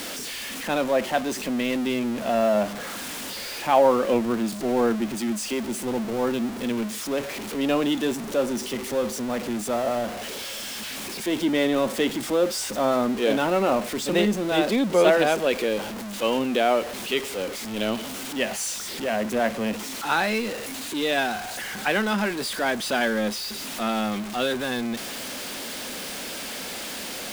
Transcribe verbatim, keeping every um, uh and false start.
kind of like have this commanding uh, power over his board, because he would skate this little board and, and it would flick. You know, when he does does his kick flips and like his uh, fakie manual, fakie flips, um, yeah. and I don't know, for some they, reason that... They do both Cyrus have like a boned out kick flip, you know? Yes, yeah, exactly. I, yeah, I don't know how to describe Cyrus, um, other than